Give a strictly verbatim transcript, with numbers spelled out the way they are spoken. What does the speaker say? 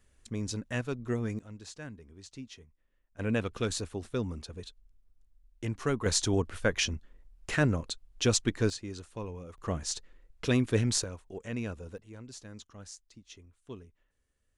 It means an ever-growing understanding of his teaching and an ever-closer fulfillment of it. In progress toward perfection, cannot, just because he is a follower of Christ, claim for himself or any other that he understands Christ's teaching fully